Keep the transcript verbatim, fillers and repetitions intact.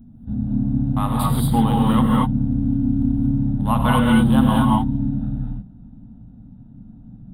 Wow, this is a cool intro. A lot better than the demo.